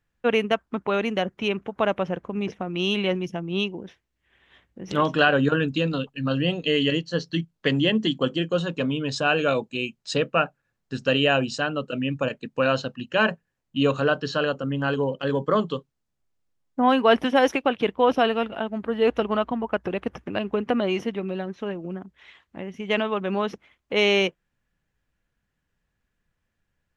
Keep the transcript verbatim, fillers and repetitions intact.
brinda, me puede brindar tiempo para pasar con mis familias, mis amigos. No, Entonces, claro, yo lo entiendo. Y más bien, eh, Yaritza, estoy pendiente y cualquier cosa que a mí me salga o que sepa, te estaría avisando también para que puedas aplicar y ojalá te salga también algo, algo pronto. no, igual tú sabes que cualquier cosa, algo- algún proyecto, alguna convocatoria que te tenga en cuenta, me dice, yo me lanzo de una. A ver si ya nos volvemos eh,